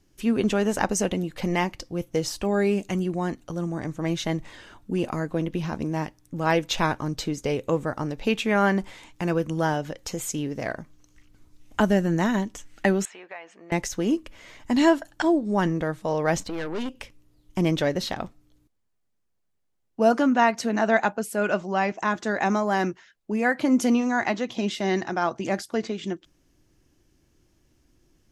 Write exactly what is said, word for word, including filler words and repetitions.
If you enjoy this episode and you connect with this story and you want a little more information, we are going to be having that live chat on Tuesday over on the Patreon, and I would love to see you there. Other than that, I will see you guys next week, and have a wonderful rest of your week and enjoy the show. Welcome back to another episode of Life After M L M. We are continuing our education about the exploitation of